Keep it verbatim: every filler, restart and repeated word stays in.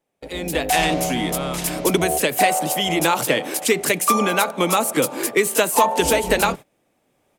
In der Entry und du bist sehr festlich wie die Nacht, ey. Shit, trägst du ne Nackt mit Maske? Ist das optisch echt ein Ab...